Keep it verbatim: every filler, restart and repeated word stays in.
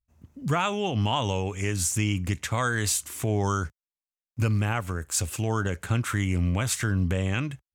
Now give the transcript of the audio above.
Raul Malo is the guitarist for the Mavericks, a Florida country and western band.